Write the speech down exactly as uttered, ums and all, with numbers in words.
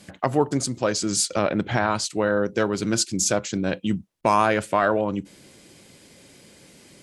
I've worked in some places uh, in the past where there was a misconception that you buy a firewall and you